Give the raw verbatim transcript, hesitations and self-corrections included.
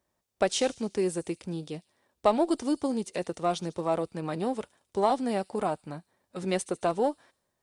почерпнутые из этой книги, помогут выполнить этот важный поворотный маневр плавно и аккуратно, вместо того,